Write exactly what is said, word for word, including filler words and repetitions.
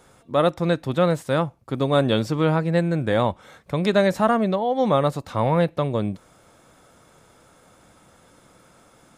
마라톤에 도전했어요. 그동안 연습을 하긴 했는데요. 경기장에 사람이 너무 많아서 당황했던 건